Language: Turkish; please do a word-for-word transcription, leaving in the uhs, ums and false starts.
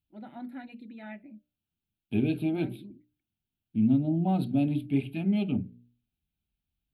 O da Antalya gibi yerde. Evet evet. İnanılmaz. Ben hiç beklemiyordum.